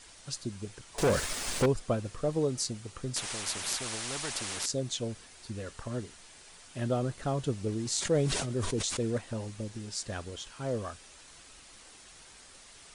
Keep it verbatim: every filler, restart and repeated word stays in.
trusted with the court, both by the prevalence of the principles of civil liberty essential to their party, and on account of the restraint under which they were held by the established hierarchy.